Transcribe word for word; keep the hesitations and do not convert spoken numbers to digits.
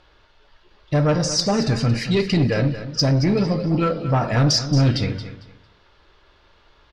Er war das zweite von vier Kindern, sein jüngerer Bruder war Ernst Nölting.